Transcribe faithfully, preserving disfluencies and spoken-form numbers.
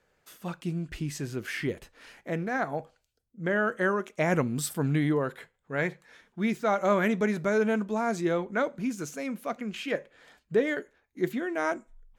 Fucking pieces of shit. And now, Mayor Eric Adams from New York, right? We thought, oh, anybody's better than de Blasio. Nope, he's the same fucking shit. They're, if you're not